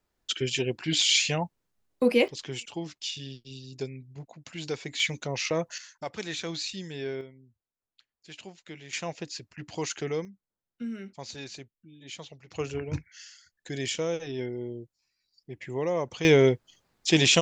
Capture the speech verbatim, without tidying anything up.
Parce que je dirais plus chien, Ok. parce que je trouve qu'il donne beaucoup plus d'affection qu'un chat. Après, les chats aussi, mais euh, tu sais, je trouve que les chiens, en fait, c'est plus proche que l'homme. Mhm. Enfin, c'est, c'est... les chiens sont plus proches de l'homme que les chats. Et, euh, et puis voilà, après, euh, tu sais, les chiens,